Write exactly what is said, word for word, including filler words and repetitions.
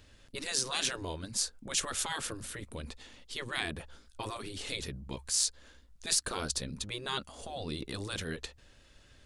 In his leisure moments, which were far from frequent, he read, although he hated books. This caused him to be not wholly illiterate.